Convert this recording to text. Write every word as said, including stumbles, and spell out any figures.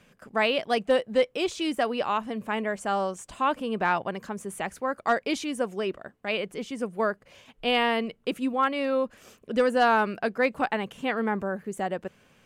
right? Like the, the issues that we often find ourselves talking about when it comes to sex work are issues of labor, right? It's issues of work. And if you want to, there was um, a great quote, and I can't remember who said it, but